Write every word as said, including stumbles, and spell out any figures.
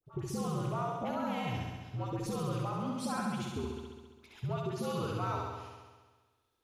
Uma pessoa normal, ela erra. Uma pessoa normal não sabe de tudo. Uma pessoa normal